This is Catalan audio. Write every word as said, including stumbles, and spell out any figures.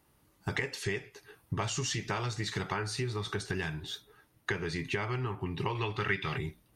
Aquest fet va suscitar les discrepàncies dels castellans, que desitjaven el control del territori.